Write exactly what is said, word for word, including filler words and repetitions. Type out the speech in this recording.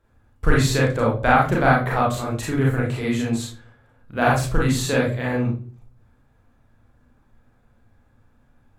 Pretty sick, though. Back-to-back cups on two different occasions. That's pretty sick. And